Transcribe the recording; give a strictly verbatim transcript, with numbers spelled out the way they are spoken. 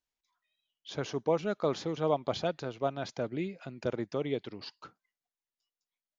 Se suposa que els seus avantpassats es van establir en territori etrusc.